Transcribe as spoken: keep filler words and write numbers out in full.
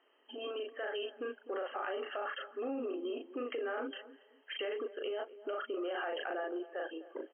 Die Nizariten oder vereinfacht Mu'miniten genannt, stellten zuerst noch die Mehrheit aller Nizariten.